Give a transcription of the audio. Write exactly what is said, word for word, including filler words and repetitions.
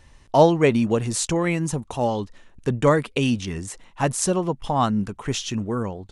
Already what historians have called the Dark Ages had settled upon the Christian world.